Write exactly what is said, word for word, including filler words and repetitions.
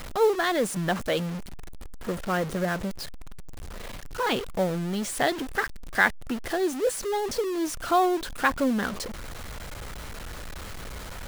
"Oh, that is nothing," replied the rabbit. "I only said crack crack because this mountain is called Crackle Mountain."